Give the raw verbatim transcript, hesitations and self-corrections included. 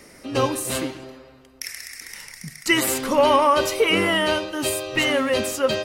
No seed. Discord, hear the spirits of